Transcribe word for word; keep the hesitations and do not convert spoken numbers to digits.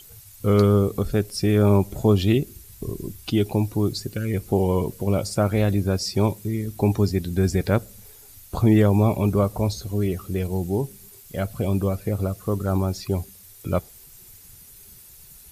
Euh, en fait, c'est un projet euh, qui est composé, c'est-à-dire pour, pour la, sa réalisation est composé de deux étapes. Premièrement, on doit construire les robots et après on doit faire la programmation. La